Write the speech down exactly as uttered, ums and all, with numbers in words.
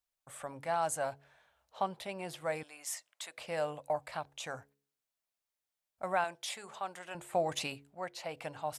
from Gaza, hunting Israelis to kill or capture. Around two hundred forty were taken hostage.